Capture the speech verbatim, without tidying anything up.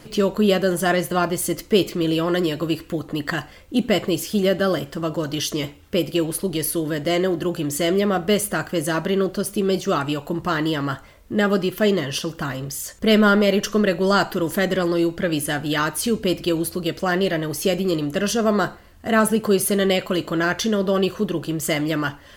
oko jedan zarez dvadeset pet miliona njegovih putnika i petnaest hiljada letova godišnje. pet G usluge su uvedene u drugim zemljama bez takve zabrinutosti među aviokompanijama, navodi Financial Times. Prema američkom regulatoru Federalnoj upravi za avijaciju, pet G usluge planirane u Sjedinjenim državama razlikuju se na nekoliko načina od onih u drugim zemljama.